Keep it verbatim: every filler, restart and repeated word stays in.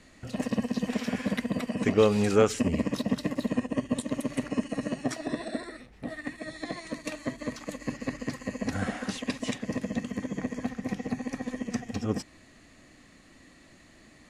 Ты, главное, не засни. Тут